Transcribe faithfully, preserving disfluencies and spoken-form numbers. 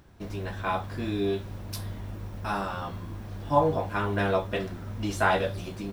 จริงๆนะครับคือห้องของทางโรงแรมเราเป็นดีไซน์แบบนี้จริง